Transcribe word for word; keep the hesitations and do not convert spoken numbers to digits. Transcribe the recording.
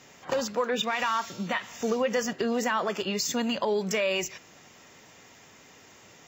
those borders right off. That fluid doesn't ooze out like it used to in the old days.